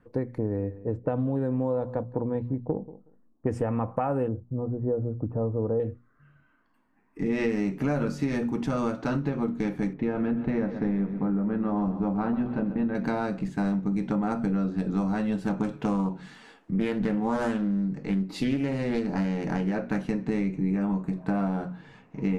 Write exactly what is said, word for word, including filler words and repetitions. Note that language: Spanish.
que está muy de moda acá por México, que se llama pádel. No sé si has escuchado sobre él. Eh, claro, sí, he escuchado bastante porque efectivamente hace por lo menos dos años también acá, quizás un poquito más, pero hace dos años se ha puesto bien de moda en, en Chile. Eh, hay harta gente que digamos que está... eh,